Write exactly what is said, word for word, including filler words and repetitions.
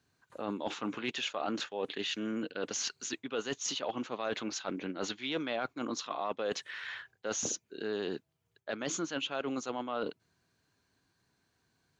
ähm, auch von politisch Verantwortlichen, äh, das übersetzt sich auch in Verwaltungshandeln. Also wir merken in unserer Arbeit, dass äh, Ermessensentscheidungen, sagen wir mal,